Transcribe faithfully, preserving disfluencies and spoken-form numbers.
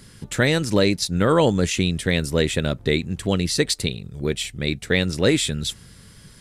translates neural machine translation update in twenty sixteen, which made translations